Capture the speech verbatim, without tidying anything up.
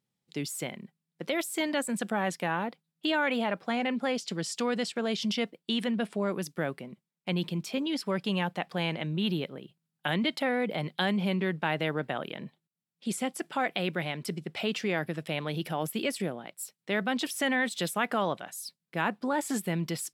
through sin. But their sin doesn't surprise God. He already had a plan in place to restore this relationship even before it was broken, and he continues working out that plan immediately, undeterred and unhindered by their rebellion. He sets apart Abraham to be the patriarch of the family he calls the Israelites. They're a bunch of sinners just like all of us. God blesses them despite